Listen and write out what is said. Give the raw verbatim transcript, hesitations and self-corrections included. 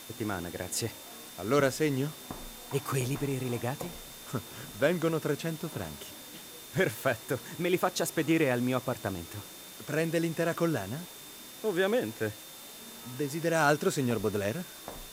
Settimana, grazie. Allora segno? E quei libri rilegati? Vengono trecento franchi. Perfetto, me li faccia spedire al mio appartamento. Prende l'intera collana? Ovviamente. Desidera altro, signor Baudelaire?